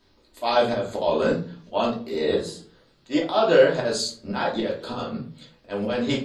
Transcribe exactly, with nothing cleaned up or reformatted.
Five have fallen, one is. The other has not yet come, and when he